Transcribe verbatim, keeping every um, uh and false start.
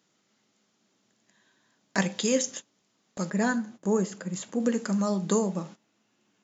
оркестр погран войск республика молдова